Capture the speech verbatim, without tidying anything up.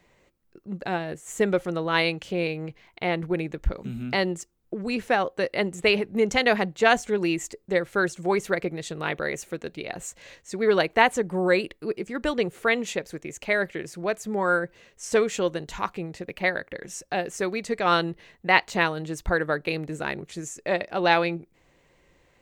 uh, Simba from The Lion King and Winnie the Pooh. Mm-hmm. And we felt that, and they Nintendo had just released their first voice recognition libraries for the D S. So we were like, that's a great, if you're building friendships with these characters, what's more social than talking to the characters? Uh, so we took on that challenge as part of our game design, which is uh, allowing